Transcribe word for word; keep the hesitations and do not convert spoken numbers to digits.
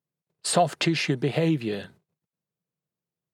Soft tissue behavior.